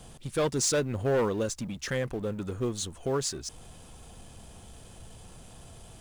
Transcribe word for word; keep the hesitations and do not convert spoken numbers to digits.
He felt a sudden horror lest he be trampled under the hooves of horses.